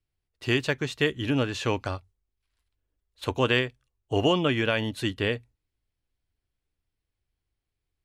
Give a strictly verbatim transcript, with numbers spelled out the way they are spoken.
定着しているのでしょうか。そこでお盆の由来について